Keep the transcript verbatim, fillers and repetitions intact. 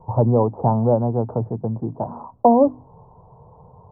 很有强的那个科学根据在。哦。